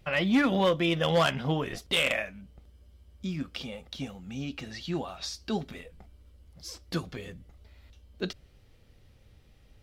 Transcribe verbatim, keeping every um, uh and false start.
You will be the one who is dead. You can't kill me because you are stupid. Stupid.